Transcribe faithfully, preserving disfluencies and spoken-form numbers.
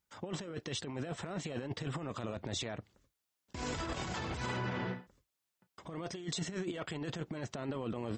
Ol sebäpleşdigimizde Fransiýadan telefon arkaly gatnaşýar. Hormatly ilçesiz ýakynda Türkmenistanda bolduňuz.